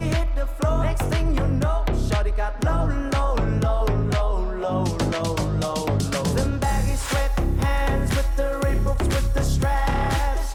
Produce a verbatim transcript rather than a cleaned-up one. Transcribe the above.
hit the floor. Next thing you know, shorty got low, low, low, low, low, low, low, low. Them baggy sweat hands with the Reeboks with the strap.